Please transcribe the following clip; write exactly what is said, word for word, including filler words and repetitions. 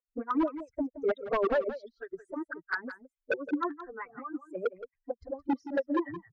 When I accepted a wish for the sacrifice, it was not for my own sake, but to please the man.